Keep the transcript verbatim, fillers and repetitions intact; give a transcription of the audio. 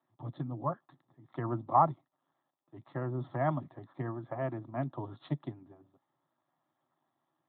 puts in the work, takes care of his body, takes care of his family, takes care of his head, his mental, his chickens, his